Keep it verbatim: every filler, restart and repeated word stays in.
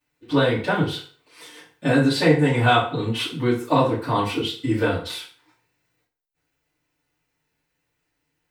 playing tennis. And the same thing happens with other conscious events.